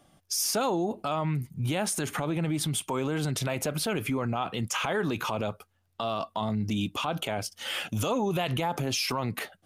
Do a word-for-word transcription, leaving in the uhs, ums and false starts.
So, um, yes, there's probably going to be some spoilers in tonight's episode if you are not entirely caught up uh, on the podcast, though that gap has shrunk